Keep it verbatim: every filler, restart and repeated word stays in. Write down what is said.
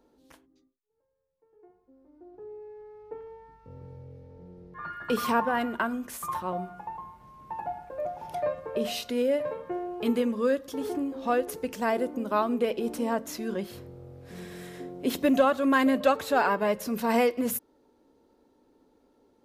Ich habe einen Angsttraum. Ich stehe in dem rötlichen, holzbekleideten Raum der E T H Zürich. Ich bin dort, um meine Doktorarbeit zum Verhältnis